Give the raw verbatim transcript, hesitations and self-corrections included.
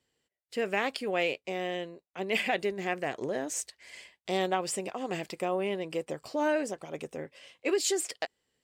to evacuate, and I knew I didn't have that list. And I was thinking, oh, I'm going to have to go in and get their clothes. I've got to get their, it was just